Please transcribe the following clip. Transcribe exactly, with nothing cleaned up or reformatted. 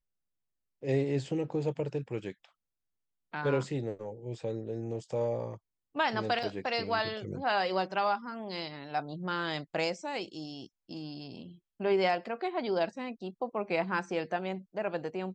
Eh, es una cosa aparte del proyecto, pero Ah, sí, no, o sea, él, él no está en bueno, el pero, pero proyecto igual, o directamente. sea, igual trabajan en la misma empresa y, y lo ideal creo que es ayudarse en equipo porque, ajá, si él también de repente tiene un